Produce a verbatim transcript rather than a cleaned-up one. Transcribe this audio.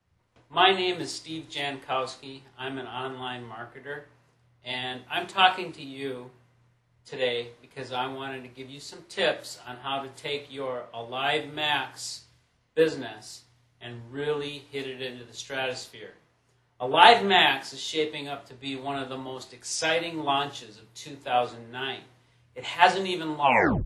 My name is Steve Jankowski. I'm an online marketer, and I'm talking to you today because I wanted to give you some tips on how to take your Alive Max business and really hit it into the stratosphere. Alive Max is shaping up to be one of the most exciting launches of two thousand nine. It hasn't even launched.